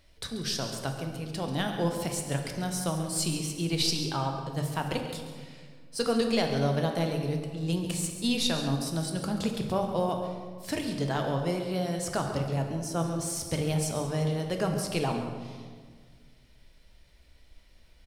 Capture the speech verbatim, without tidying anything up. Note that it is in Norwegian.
Torshallstakken til Tonje og festdraktene som sys i regi av The Fabric, så kan du glede deg over at jeg legger ut links i shownotesene som du kan klikke på og fryde deg over skapergleden som spres over det ganske land.